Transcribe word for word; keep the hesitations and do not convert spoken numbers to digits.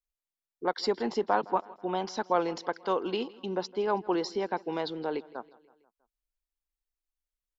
L'acció principal comença quan l'inspector Lee investiga un policia que ha comès un delicte.